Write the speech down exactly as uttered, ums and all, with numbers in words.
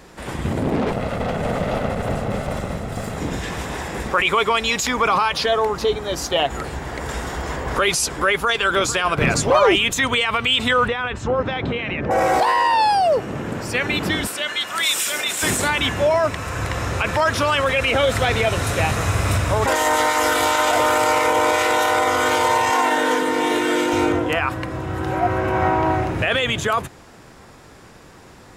Pretty quick on YouTube, but a hot shot overtaking this stacker. Great, great freight. There goes down the pass. All right, YouTube, we have a meet here down at Swarthout Canyon. Woo! seventy-two, seventy-three, seventy-six, ninety-four. Unfortunately, we're going to be hosted by the other stacker. Yeah. That made me jump.